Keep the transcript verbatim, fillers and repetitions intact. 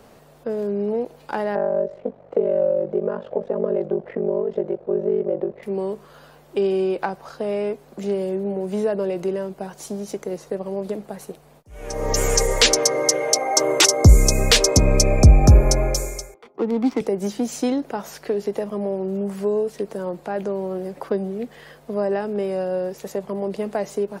Euh, non, à la suite des euh, démarches concernant les documents, j'ai déposé mes documents et après j'ai eu mon visa dans les délais impartis, c'était vraiment bien passé. Au début c'était difficile parce que c'était vraiment nouveau, c'était un pas dans l'inconnu, voilà, mais euh, ça s'est vraiment bien passé parce